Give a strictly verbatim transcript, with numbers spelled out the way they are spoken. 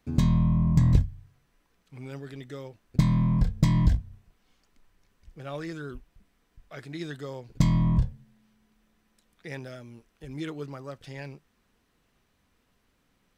And then we're going to go, and I'll either, I can either go and um, and mute it with my left hand,